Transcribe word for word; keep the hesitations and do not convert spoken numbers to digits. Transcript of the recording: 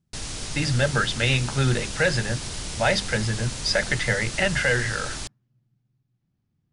These members may include a president, vice president, secretary, and treasurer.